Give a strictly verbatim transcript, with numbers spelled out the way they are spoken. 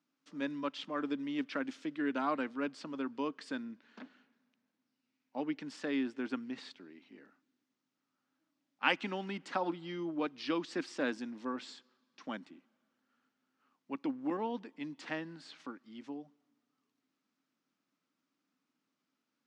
Men much smarter than me have tried to figure it out. I've read some of their books, and all we can say is there's a mystery here. I can only tell you what Joseph says in verse twenty. What the world intends for evil,